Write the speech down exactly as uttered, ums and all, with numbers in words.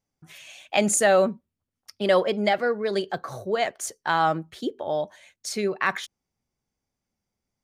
And so, you know, it never really equipped um, people to actually